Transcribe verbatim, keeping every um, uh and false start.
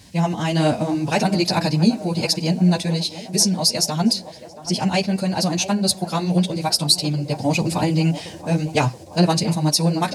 Wir haben eine ähm, breit angelegte Akademie, wo die Expedienten natürlich Wissen aus erster Hand sich aneignen können. Also ein spannendes Programm rund um die Wachstumsthemen der Branche und vor allen Dingen ähm, ja, relevante Informationen,